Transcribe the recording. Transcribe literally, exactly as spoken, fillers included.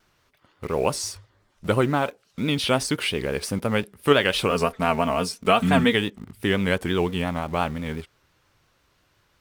rossz, de hogy már nincs rá szükséged, és szerintem egy főleg egy sorozatnál van az, de akár mm. még egy filmnél, trilógiánál, bárminél is.